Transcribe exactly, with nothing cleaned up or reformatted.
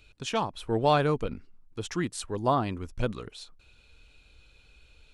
The shops were wide open. The streets were lined with peddlers.